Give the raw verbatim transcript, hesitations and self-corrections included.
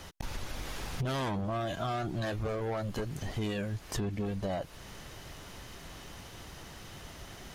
No, my aunt never wanted her to do that.